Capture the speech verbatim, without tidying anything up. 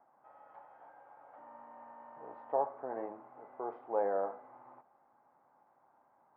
We'll start printing the first layer